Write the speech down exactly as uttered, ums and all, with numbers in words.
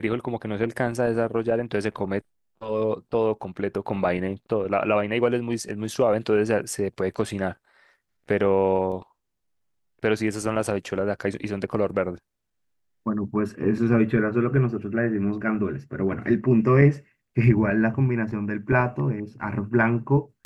frijol como que no se alcanza a desarrollar, entonces se come todo, todo completo con vaina y todo. La, la vaina igual es muy, es muy suave, entonces se, se puede cocinar. Pero, pero sí, esas son las habichuelas de acá y y son de color verde. Bueno, pues esos habichuelas es lo que nosotros le decimos gandules. Pero bueno, el punto es que igual la combinación del plato es arroz blanco